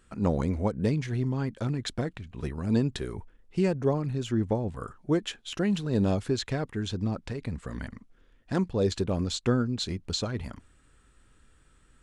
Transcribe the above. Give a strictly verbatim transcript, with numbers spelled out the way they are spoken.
Knowing what danger he might unexpectedly run into, he had drawn his revolver, which, strangely enough, his captors had not taken from him, and placed it on the stern seat beside him.